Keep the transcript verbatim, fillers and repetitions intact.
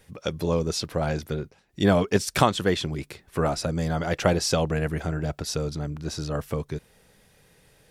blow the surprise, but you know, it's conservation week for us. I mean, I, I try to celebrate every hundred episodes, and I'm, this is our focus.